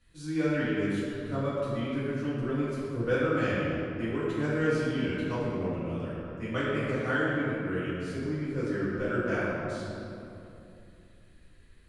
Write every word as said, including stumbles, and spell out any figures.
The other units come up to the individual drillings to prevent or manual. They work together as a unit, helping one another. They might make a higher unit rating simply because they are better balanced.